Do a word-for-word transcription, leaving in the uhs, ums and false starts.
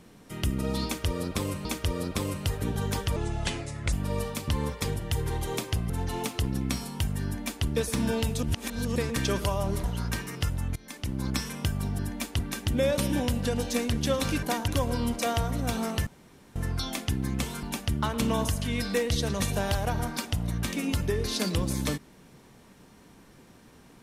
Esse mundo tem que volta. Nesse mundo já não tem o que tá contar. A nós que deixa nos terra, que deixa nos